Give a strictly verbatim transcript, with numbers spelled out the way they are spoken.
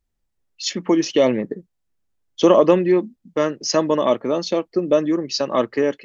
Hiçbir polis gelmedi. Sonra adam diyor ben sen bana arkadan çarptın. Ben diyorum ki sen arkaya